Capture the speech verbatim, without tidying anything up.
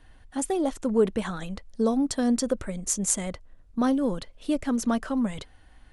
As they left the wood behind, Long turned to the prince and said, "My lord, here comes my comrade."